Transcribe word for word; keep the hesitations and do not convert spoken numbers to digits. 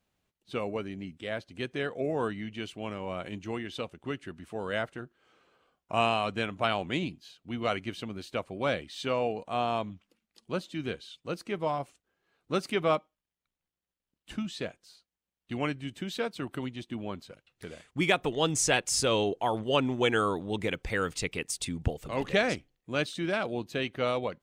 So whether you need gas to get there or you just want to uh, enjoy yourself a Quick Trip before or after, uh, then by all means, we've got to give some of this stuff away. So um, let's do this. Let's give off, let's give up two sets. Do you want to do two sets, or can we just do one set today? We got the one set, so our one winner will get a pair of tickets to both of them. Okay, let's do that. We'll take, uh, what,